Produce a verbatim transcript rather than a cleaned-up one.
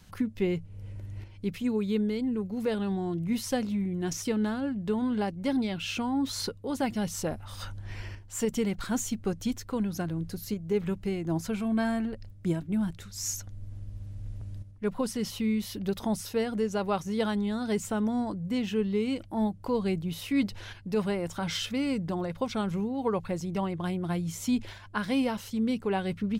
occupés. Et puis au Yémen, le gouvernement du salut national donne la dernière chance aux agresseurs. C'était les principaux titres que nous allons tout de suite développer dans ce journal. Bienvenue à tous. Le processus de transfert des avoirs iraniens récemment dégelés en Corée du Sud devrait être achevé dans les prochains jours. Le président Ebrahim Raïssi a réaffirmé que la République